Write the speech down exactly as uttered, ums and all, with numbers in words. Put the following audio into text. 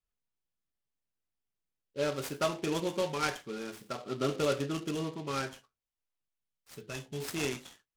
É, você tá no piloto automático, né? Você tá andando pela vida no piloto automático. Você tá inconsciente.